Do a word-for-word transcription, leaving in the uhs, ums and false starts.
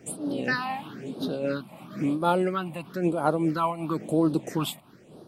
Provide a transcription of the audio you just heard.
예, 저 말로만 듣던 그 아름다운 그 골드 코스트